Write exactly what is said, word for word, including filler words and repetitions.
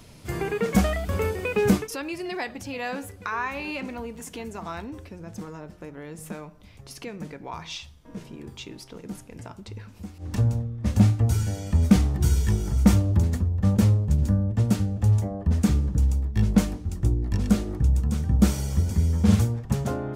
So I'm using the red potatoes. I am gonna leave the skins on because that's where a lot of the flavor is. So just give them a good wash if you choose to leave the skins on too.